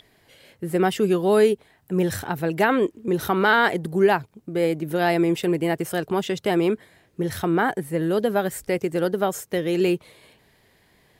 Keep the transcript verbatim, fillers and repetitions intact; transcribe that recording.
זה משהו הירואי, אבל גם מלחמה דגולה בדברי הימים של מדינת ישראל, כמו ששת הימים, מלחמה זה לא דבר אסתטי, זה לא דבר סטרילי.